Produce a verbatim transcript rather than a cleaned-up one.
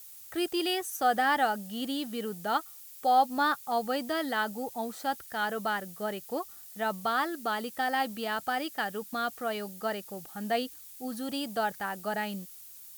कृतिले सदा र गिरीविरुद्ध पबमा अवैध लागुऔषध कारोबार गरेको र बालबालिकालाई व्यापारीका रूपमा प्रयोग गरेको भन्दै उजुरी दर्ता गराइन्।